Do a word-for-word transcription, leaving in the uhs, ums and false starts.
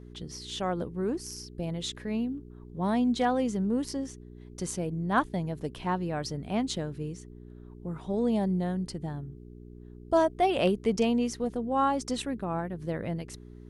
which is Charlotte Russe, Spanish cream, wine jellies and mousses, to say nothing of the caviars and anchovies, were wholly unknown to them. But they ate the dainties with a wise disregard of their inexpensive.